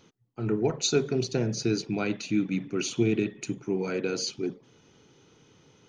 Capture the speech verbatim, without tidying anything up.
Under what circumstances might you be persuaded to provide us with